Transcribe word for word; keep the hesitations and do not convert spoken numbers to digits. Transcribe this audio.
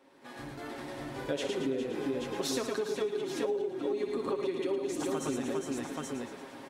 Eu acho que eu deixo, eu deixo. O seu campeão de ou o Yuku campeão de ou, fazendo, fazendo, fazendo.